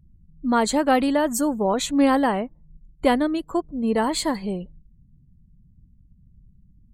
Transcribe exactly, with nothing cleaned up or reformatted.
माझ्या गाडीला जो वॉश मिळालाय त्यानं मी खूप निराश आहे.